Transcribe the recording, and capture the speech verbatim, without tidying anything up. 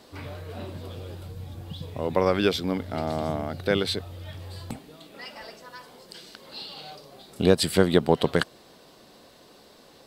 ο Παρδαβίγιας, συγγνώμη, α, εκτέλεσε. Λιάτσι φεύγει από το παιχνίδι.